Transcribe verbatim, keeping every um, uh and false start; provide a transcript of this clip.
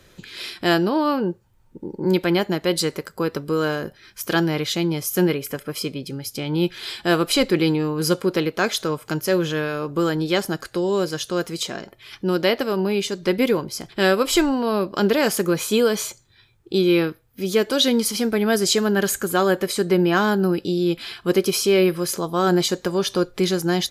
Но непонятно, опять же, это какое-то было странное решение сценаристов, по всей видимости. Они вообще эту линию запутали так, что в конце уже было неясно, кто за что отвечает. Но до этого мы еще доберемся. В общем, Андреа согласилась, и я тоже не совсем понимаю, зачем она рассказала это все Дамиану, и вот эти все его слова насчет того, что ты же знаешь,